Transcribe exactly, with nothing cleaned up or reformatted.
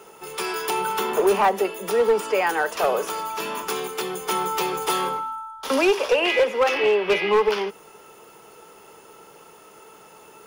We had to really stay on our toes. Week eight is when he was moving in.